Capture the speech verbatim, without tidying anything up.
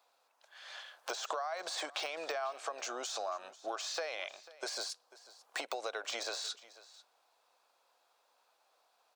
The scribes who came down from Jerusalem were saying, this is people that are Jesus'